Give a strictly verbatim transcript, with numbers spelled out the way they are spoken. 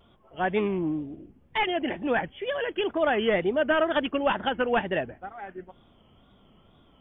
غادي يعني غادي نحسن واحد شويه، ولكن الكره هي هذه، ما ضروري غادي يكون واحد خاسر وواحد رابح.